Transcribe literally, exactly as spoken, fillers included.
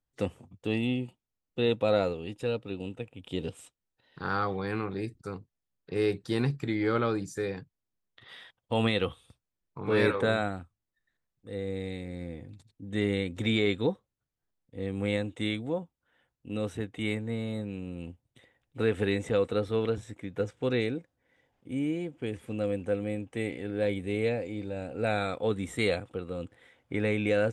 Listo, estoy preparado. Echa la pregunta que quieras. Ah, bueno, listo. Eh, ¿quién escribió la Odisea? Homero, Homero. poeta eh, de griego, eh, muy antiguo. No se tienen referencia a otras obras escritas por él. Y pues fundamentalmente la idea y la, la Odisea, perdón, y la Ilíada